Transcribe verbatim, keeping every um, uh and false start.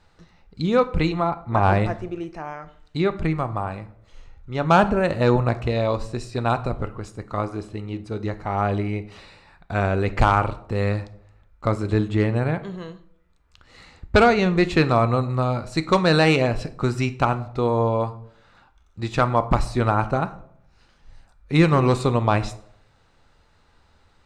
Io prima mai. Compatibilità. Io prima mai. Mia madre è una che è ossessionata per queste cose, segni zodiacali, eh, le carte, cose del genere. Mm-hmm. Però io invece no, non, siccome lei è così tanto, diciamo, appassionata, io non lo sono mai.